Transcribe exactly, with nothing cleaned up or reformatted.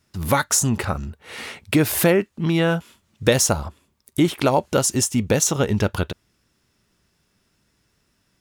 wachsen kann, gefällt mir besser. Ich glaube, das ist die bessere Interpretation.